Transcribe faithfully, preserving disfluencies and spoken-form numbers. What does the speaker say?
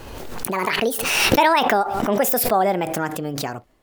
dalla tracklist. Però ecco, con questo spoiler metto un attimo in chiaro.